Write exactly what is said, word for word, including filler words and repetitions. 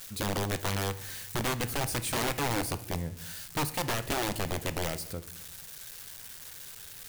Gender में कहें या दो डिफरेंट सेक्सुअलिटी हो सकती हैं, तो उसकी बात ही नहीं की गई कभी आज तक।